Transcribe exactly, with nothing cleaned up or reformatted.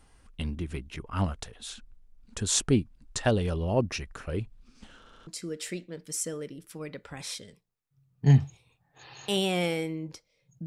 individualities. To speak teleologically, to a treatment facility for depression. Mm. And